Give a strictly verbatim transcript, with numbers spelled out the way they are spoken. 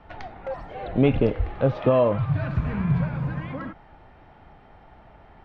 Make it. Let's go.